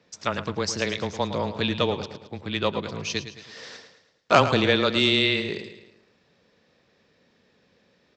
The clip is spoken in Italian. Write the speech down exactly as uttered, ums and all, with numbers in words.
strane, poi può essere che mi confondo con quelli dopo, perché, con quelli dopo che sono usciti. Però comunque a livello di